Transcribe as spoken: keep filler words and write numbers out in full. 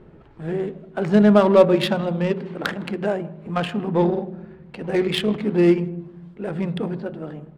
ועל זה נאמר לא הביישן למד, ולכן כדאי, אם משהו לא ברור, כדאי לשאול כדי להבין טוב את הדברים.